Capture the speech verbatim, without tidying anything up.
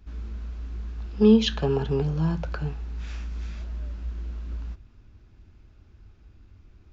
мишка мармеладка